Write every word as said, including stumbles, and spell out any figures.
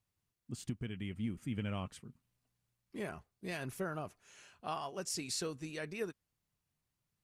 the stupidity of youth, even at Oxford. Yeah, yeah, and fair enough. Uh, let's see. So the idea that